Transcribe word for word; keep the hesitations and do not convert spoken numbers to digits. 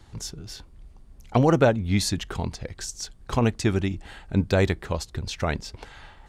And what about usage contexts, connectivity and data cost constraints?